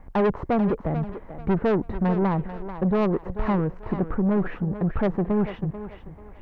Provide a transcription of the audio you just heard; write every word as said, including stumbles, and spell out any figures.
I would spend it then, devote my life and all its powers to the promotion and preservation